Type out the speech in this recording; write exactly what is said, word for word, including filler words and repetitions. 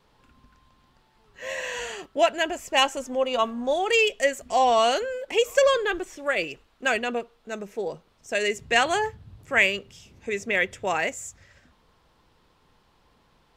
What number spouse is Morty on? Morty is on, he's still on number three. No, number number four. So there's Bella Frank, who's married twice.